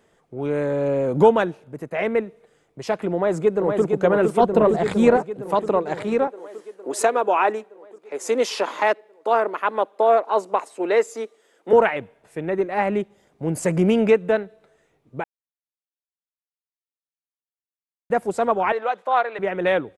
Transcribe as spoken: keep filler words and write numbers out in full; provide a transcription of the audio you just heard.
وجمل بتتعمل بشكل مميز جدا. وقلت لكم كمان الفتره الاخيره الفتره الاخيره وسام ابو علي، حسين الشحات، طاهر محمد طاهر، اصبح ثلاثي مرعب في النادي الاهلي، منسجمين جدا. ده وسام ابو علي دلوقتي طاهر اللي بيعملها له.